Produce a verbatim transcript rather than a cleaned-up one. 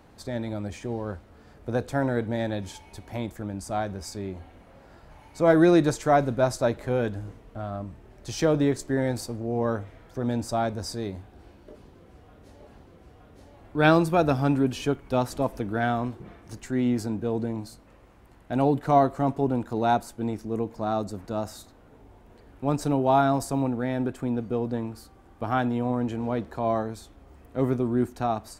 standing on the shore, but that Turner had managed to paint from inside the sea. So I really just tried the best I could um, to show the experience of war from inside the sea. Rounds by the hundred shook dust off the ground, the trees and buildings. An old car crumpled and collapsed beneath little clouds of dust. Once in a while, someone ran between the buildings, behind the orange and white cars, over the rooftops,